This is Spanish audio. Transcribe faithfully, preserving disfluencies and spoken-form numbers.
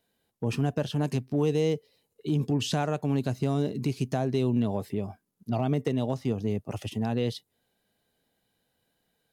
Pues una persona que puede impulsar la comunicación digital de un negocio. Normalmente negocios de profesionales